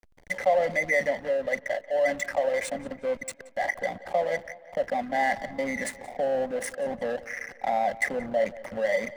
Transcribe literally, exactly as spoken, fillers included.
color. Maybe I don't really like that orange color, so I'm going to go over to the background color, click on that, and maybe just pull this over uh, to a light gray.